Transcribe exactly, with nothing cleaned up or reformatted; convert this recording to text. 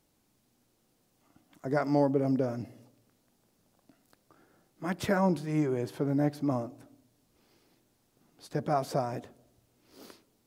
I got more, but I'm done. My challenge to you is for the next month, step outside.